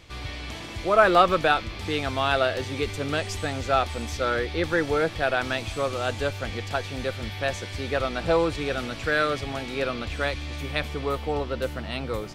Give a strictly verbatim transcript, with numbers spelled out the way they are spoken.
What I love about being a miler is you get to mix things up, and so every workout I make sure that they're different. You're touching different facets. You get on the hills, you get on the trails, and when you get on the track, you have to work all of the different angles.